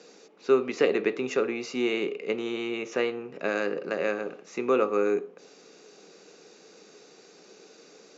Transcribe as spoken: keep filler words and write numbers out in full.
So beside the betting shop, do you see any sign uh like a symbol of a